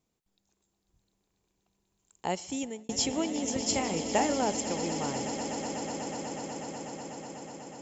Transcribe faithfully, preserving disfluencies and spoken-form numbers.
Афина ничего не изучает, дай ласковый май.